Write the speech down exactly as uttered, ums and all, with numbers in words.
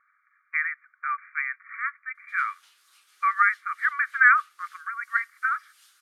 And it's a fantastic show. Alright, so if you're missing out on some really great stuff,